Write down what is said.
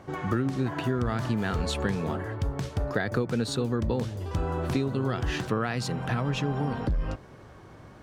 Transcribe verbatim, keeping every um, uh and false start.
Brewed with pure Rocky Mountain spring water. Crack open a silver bullet. Feel the rush. Verizon powers your world.